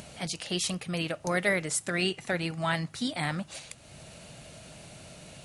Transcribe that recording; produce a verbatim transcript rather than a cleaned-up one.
Education Committee to order. It is three thirty-one p m